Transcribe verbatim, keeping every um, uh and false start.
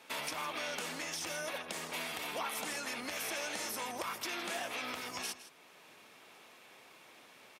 Common mission. What's really missing is a rockin' revolution.